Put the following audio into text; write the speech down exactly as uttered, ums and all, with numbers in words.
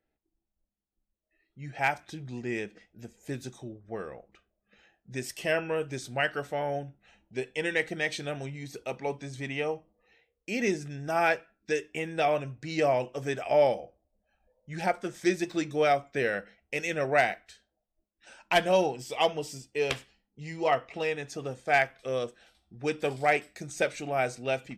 You have to live the physical world. This camera, this microphone, the internet connection I'm going to use to upload this video, it is not the end all and be all of it all. You have to physically go out there and interact. I know it's almost as if you are playing into the fact of with the right conceptualized left